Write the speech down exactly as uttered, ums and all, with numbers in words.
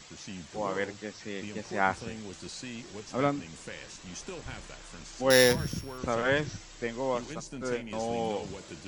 Vamos a ver qué se, qué se hace. Hablando, pues, sabes, tengo bastante de no